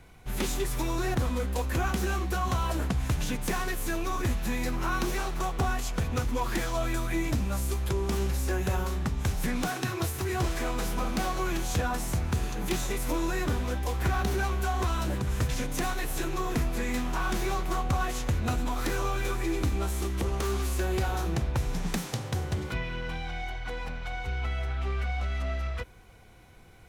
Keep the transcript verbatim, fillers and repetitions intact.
Вічні хвилинами по краплям долан, життя не цінує, ти ангел пробач, над могилою і насутулився я. Вімерними стрілками змарновую час, вічні хвилинами по краплям долан, життя не цінує, ти ангел пробач, над могилою і насутулився я.